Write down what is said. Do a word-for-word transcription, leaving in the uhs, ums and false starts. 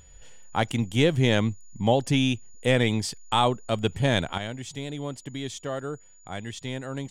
I can give him multi innings out of the pen. I understand he wants to be a starter. I understand earning